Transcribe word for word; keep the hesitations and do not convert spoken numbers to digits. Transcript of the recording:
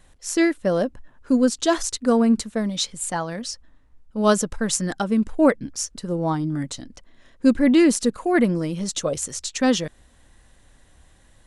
Sir Philip, who was just going to furnish his cellars, was a person of importance to the wine merchant, who produced accordingly his choicest treasure.